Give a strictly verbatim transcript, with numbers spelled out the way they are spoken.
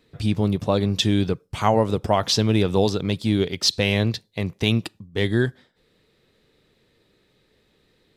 people and you plug into the power of the proximity of those that make you expand and think bigger,